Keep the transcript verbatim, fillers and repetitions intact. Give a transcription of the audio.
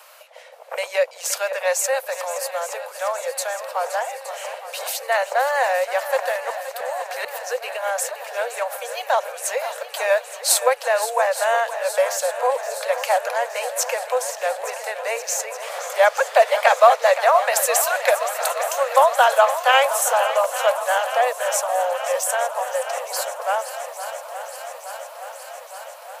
Mais il, a, il se redressait, fait qu'on se demandait, coudonc, y a-tu un problème? Puis finalement, euh, il a refait un autre tour, puis là, il faisait des grands cycles, là. Ils ont fini par nous dire que soit que la roue avant ne baissait pas, ou que le cadran n'indiquait pas si la roue était baissée. Il n'y a pas de panique à bord de l'avion, mais c'est sûr que tout, tout le monde dans leur tête, dans leur tête, on descend, on atterrit sur le ventre.